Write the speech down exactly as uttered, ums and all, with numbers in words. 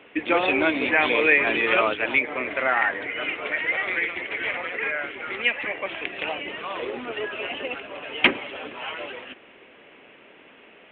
Piuttosto non in inglese, all'incontrario. Vieni qua sotto.